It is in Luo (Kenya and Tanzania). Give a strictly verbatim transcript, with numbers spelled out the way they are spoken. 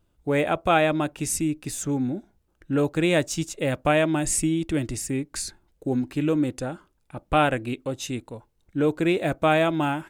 we apaya ma Kisii Kisumu lokri achich e apaya ma C twenty-six kuom kilomita apar gi ochiko. Lokri e apaya ma